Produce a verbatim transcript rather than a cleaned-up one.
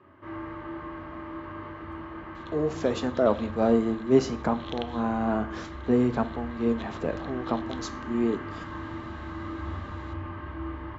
old fashion type of people, raised in kampung ah, play kampung game, have that whole kampung spirit.